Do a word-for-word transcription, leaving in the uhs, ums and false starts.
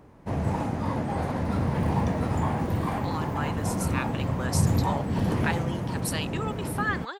on my "this is happening" list until Eileen kept saying, "It'll be fine, let